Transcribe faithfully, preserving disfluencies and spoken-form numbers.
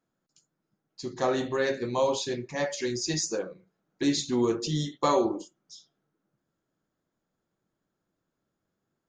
To calibrate the motion capturing system, please do a T-pose.